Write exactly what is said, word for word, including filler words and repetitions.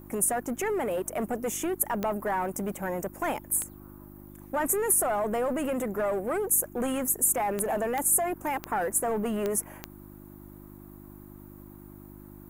can start to germinate and put the shoots above ground to be turned into plants. Once in the soil, they will begin to grow roots, leaves, stems, and other necessary plant parts that will be used